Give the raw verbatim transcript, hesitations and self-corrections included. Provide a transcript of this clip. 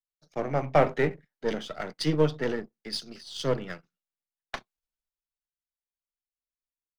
forman parte de los archivos del Smithsonian.